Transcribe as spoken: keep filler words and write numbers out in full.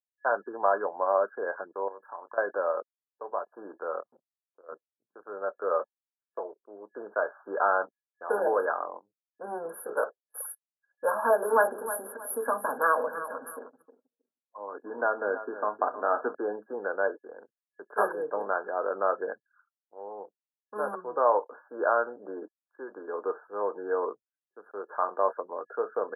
像兵马俑嘛，而且很多朝代的都把自己的呃就是那个首都定在西安，然后洛阳。嗯，是的。然后还有另外一个就是西双版纳，我是想去。哦，云南的西双版纳是边境的那一边，是靠近东南亚的那边。哦，那说到西安，你去旅游的时候，你有就是尝到什么特色美